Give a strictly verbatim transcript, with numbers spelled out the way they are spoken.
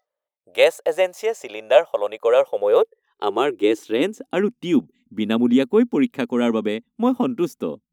Gas এজেন্সীয়ে cylinder সলনি কৰাৰ সময়ত আমাৰ গেছ ৰেঞ্জ আৰু টিউব বিনামূলীয়াকৈ পৰীক্ষা কৰাৰ বাবে মই সন্তুষ্ট।